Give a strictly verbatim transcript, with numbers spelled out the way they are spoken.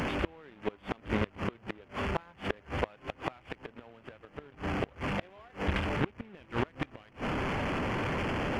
story was something that could be a classic, but a classic that no one's ever heard before. Hey, Mark? Written and directed by